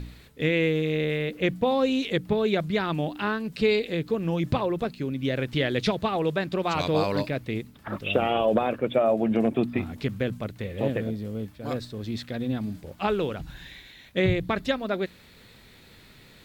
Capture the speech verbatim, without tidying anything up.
E, e, poi, e poi abbiamo anche eh, con noi Paolo Pacchioni di R T L. Ciao Paolo, ben trovato. Ciao Paolo. Anche a te. Ciao Marco, ciao, buongiorno a tutti. Ah, che bel parterre, eh? Adesso ci scateniamo un po'. Allora, eh, partiamo da questo.